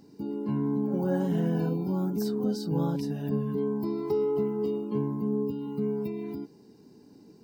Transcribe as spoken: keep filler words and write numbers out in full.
where once was water.